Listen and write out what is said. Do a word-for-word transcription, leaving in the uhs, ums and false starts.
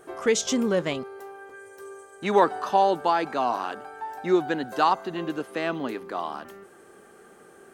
Christian living. You are called by God. You have been adopted into the family of God.